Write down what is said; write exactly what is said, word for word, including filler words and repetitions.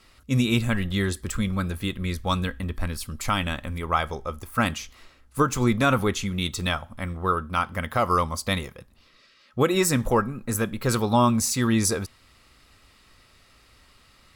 in the eight hundred years between when the Vietnamese won their independence from China and the arrival of the French, virtually none of which you need to know, and we're not going to cover almost any of it. What is important is that because of a long series of